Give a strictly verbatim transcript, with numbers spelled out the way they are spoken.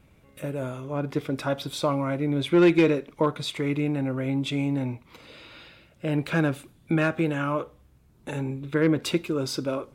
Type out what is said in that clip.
at a lot of different types of songwriting. He was really good at orchestrating and arranging and and kind of mapping out, and very meticulous about